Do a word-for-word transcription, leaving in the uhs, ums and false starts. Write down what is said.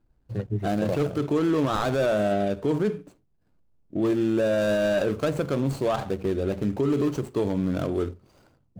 مفيش انا الصراحة شفت يعني. كله ما عدا كوفيد، والقيصر كان نص واحده كده، لكن كل دول شفتهم من اول.